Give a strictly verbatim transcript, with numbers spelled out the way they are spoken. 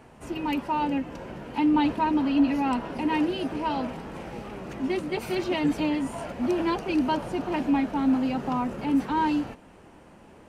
See my father and my family in Iraq, and I need help. This decision is do nothing but separate my family apart, and I